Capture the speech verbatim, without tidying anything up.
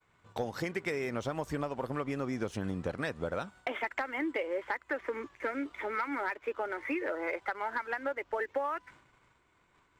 Con gente que nos ha emocionado, por ejemplo, viendo vídeos en internet, ¿verdad? Exactamente, exacto, son, son, son vamos, archiconocidos. Estamos hablando de Pol Pot,